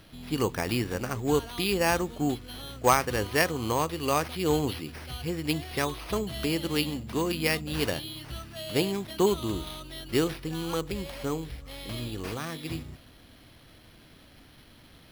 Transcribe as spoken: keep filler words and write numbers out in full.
Se localiza na rua Pirarucu, quadra zero nove, lote onze, residencial São Pedro, em Goianira. Venham todos, Deus tem uma benção, um milagre